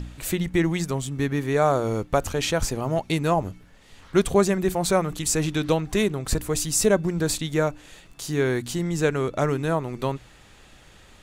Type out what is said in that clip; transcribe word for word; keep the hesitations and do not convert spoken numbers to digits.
Felipe Luis dans une B B V A euh, pas très chère, c'est vraiment énorme. Le troisième défenseur, donc il s'agit de Dante, donc cette fois-ci c'est la Bundesliga qui, euh, qui est mise à l'honneur. Donc Dante